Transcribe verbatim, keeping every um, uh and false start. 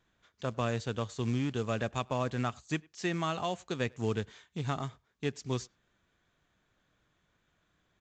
Dabei ist er doch so müde, weil der Papa heute Nacht siebzehn Mal aufgeweckt wurde. Ja, jetzt muss